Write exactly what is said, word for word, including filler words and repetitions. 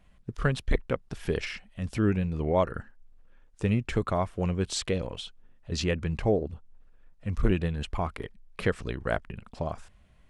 The prince picked up the fish and threw it into the water. Then he took off one of its scales, as he had been told, and put it in his pocket, carefully wrapped in a cloth.